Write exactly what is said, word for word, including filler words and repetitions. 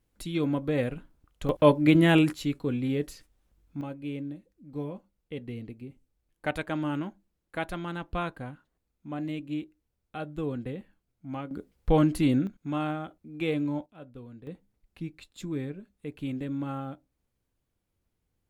tiyo maber to ok ginyal chiko liet ma gin go e dendgi. Kata kamano, kata mana paka ma nigi adhonde mag pontin ma geng'o adhonde kik chwer e kinde ma